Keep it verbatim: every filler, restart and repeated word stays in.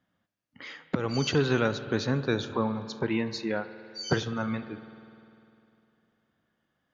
Para muchas de las presentes fue una experiencia personalmente